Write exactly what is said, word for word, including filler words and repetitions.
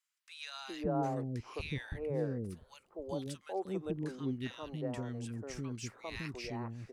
be I prepared for what ultimately would come down in terms of Trump's reaction